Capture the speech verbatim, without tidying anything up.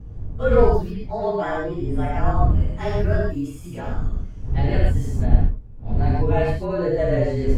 Aujourd'hui, on va parler des accords alcool et cigares. Avertissement. On n'encourage pas le tabagisme.